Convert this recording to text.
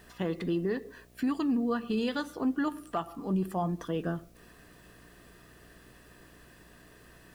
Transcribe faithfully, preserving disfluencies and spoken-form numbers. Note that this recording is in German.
Feldwebel führen nur Heeres- und Luftwaffenuniformträger.